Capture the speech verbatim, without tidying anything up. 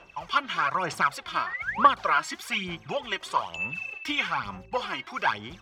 สองพันห้าร้อยสามสิบห้ามาตราสิบสี่วงเล็บสองที่ห้ามบ่ให้ผู้ใด